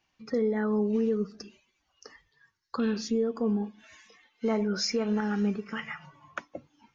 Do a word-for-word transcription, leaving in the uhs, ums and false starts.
del lago Willoughby, conocido como "la luciérnaga americana".